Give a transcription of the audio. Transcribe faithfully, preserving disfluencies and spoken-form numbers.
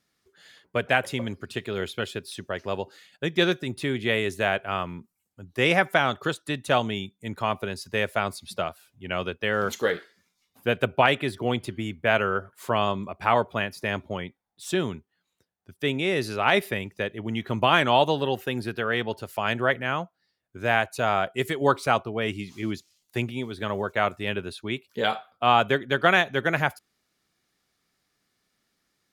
But that team in particular, especially at the super bike level, I think the other thing too, Jay, is that um, they have found. Chris did tell me in confidence that they have found some stuff. You know that they're that's great. That the bike is going to be better from a power plant standpoint soon. The thing is, is I think that when you combine all the little things that they're able to find right now, that uh, if it works out the way he, he was thinking it was going to work out at the end of this week, yeah, uh, they're they're gonna they're gonna have to.